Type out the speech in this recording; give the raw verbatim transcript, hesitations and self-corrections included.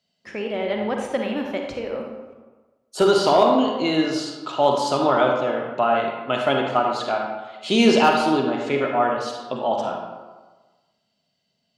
created, and what's the name of it too? So the song is called "Somewhere Out There" by my friend Cloudy Sky. He is absolutely my favorite artist of all time.